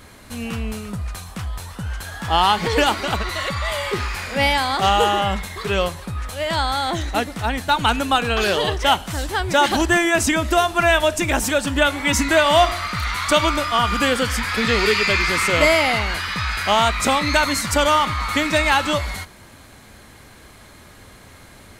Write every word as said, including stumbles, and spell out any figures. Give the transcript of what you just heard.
음... 아 그냥 왜요? 아 그래요. 왜요? 아, 아니 딱 맞는 말이라 그래요. 자, 감사합니다. 자 무대 위에 지금 또 한 분의 멋진 가수가 준비하고 계신데요. 저분 아 무대 위에서 굉장히 오래 기다리셨어요. 네. 아 정다비 씨처럼 굉장히 아주